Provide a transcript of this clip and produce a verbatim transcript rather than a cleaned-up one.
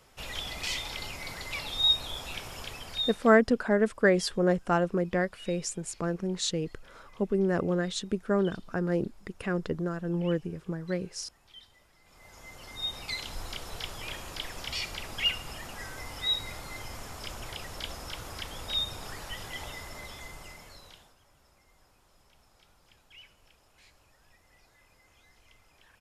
Before I took heart of grace when I thought of my dark face and spindling shape, hoping that when I should be grown up I might be counted not unworthy of my race.